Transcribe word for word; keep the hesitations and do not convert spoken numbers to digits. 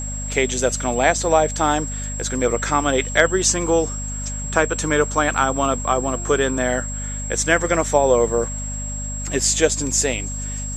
cages that's going to last a lifetime. It's going to be able to accommodate every single type of tomato plant I want to I want to put in there. It's never going to fall over. It's just insane.